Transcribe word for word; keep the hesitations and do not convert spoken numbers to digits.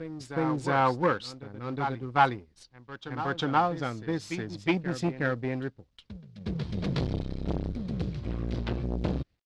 things are worse than under the Duvaliers. And Bertrand Miles, and this is B B C Caribbean Report.